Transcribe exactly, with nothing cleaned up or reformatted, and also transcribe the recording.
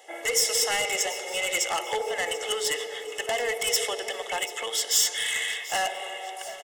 These societies and communities are open and inclusive, the better it is for the democratic process. Uh,